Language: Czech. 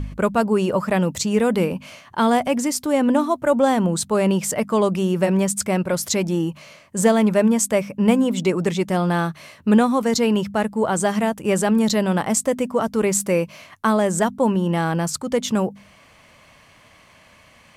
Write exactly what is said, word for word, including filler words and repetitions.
Propagují ochranu přírody, ale existuje mnoho problémů spojených s ekologií ve městském prostředí. Zeleň ve městech není vždy udržitelná. Mnoho veřejných parků a zahrad je zaměřeno na estetiku a turisty, ale zapomíná na skutečnou